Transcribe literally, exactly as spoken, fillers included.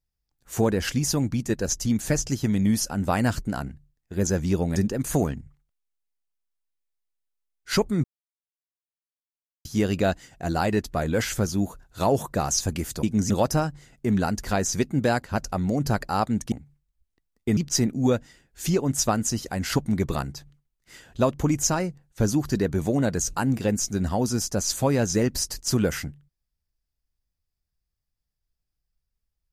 Vor der Schließung bietet das Team festliche Menüs an Weihnachten an. Reservierungen sind empfohlen. Schuppen. Jähriger erleidet bei Löschversuch Rauchgasvergiftung gegen Rotter im Landkreis Wittenberg hat am Montagabend in siebzehn Uhr vierundzwanzig ein Schuppen gebrannt. Laut Polizei versuchte der Bewohner des angrenzenden Hauses das Feuer selbst zu löschen.